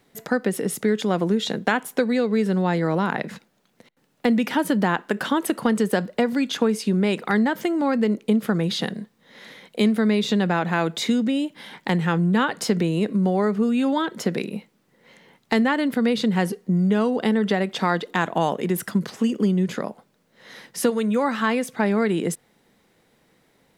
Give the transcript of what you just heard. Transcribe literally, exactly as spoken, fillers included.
Its purpose is spiritual evolution. That's the real reason why you're alive. And because of that, the consequences of every choice you make are nothing more than information. Information about how to be and how not to be more of who you want to be. And that information has no energetic charge at all. It is completely neutral. So when your highest priority is